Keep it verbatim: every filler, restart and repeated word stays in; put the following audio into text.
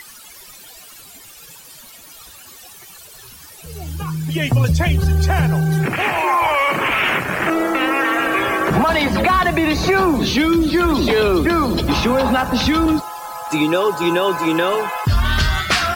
You will not be able to change the channel. Money's gotta be the shoes. Shoes, shoes, shoes. You sure it's not the shoes? Do you know, do you know, do you know?